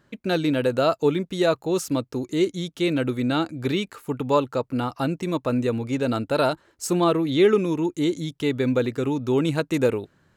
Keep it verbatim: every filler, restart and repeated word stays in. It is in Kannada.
ಕ್ರೀಟ್ನಲ್ಲಿ ನಡೆದ ಒಲಿಂಪಿಯಾಕೋಸ್ ಮತ್ತು ಎಇಕೆ ನಡುವಿನ ಗ್ರೀಕ್ ಫುಟ್ಬಾಲ್ ಕಪ್ನ ಅಂತಿಮ ಪಂದ್ಯ ಮುಗಿದ ನಂತರ ಸುಮಾರು ಏಳುನೂರು ಎಇಕೆ ಬೆಂಬಲಿಗರು ದೋಣಿ ಹತ್ತಿದರು.